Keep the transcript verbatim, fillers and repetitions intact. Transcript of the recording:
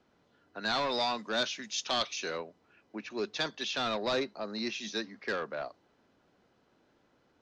an hour-long grassroots talk show which will attempt to shine a light on the issues that you care about.